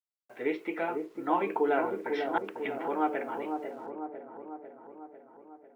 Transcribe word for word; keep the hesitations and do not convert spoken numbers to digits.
Característica no vincular al personal en forma permanente.